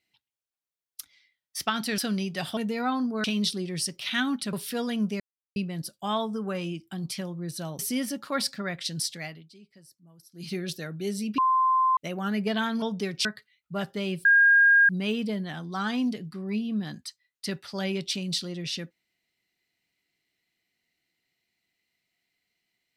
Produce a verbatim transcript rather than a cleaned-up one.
Sponsors also need to hold their own work change leaders accountable, fulfilling their agreements all the way until results. This is a course correction strategy because most leaders, they're busy people. They want to get on with their work, but they've made an aligned agreement to play a change leadership